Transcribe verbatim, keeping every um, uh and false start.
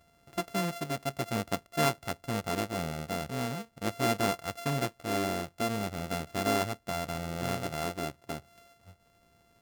피스미스비 끝에서는 직접 다툼 벌이고 있는데 네. 이후에도 악성 댓글 때문에 굉장히 괴로워했다라는 이야기가 나오고 있고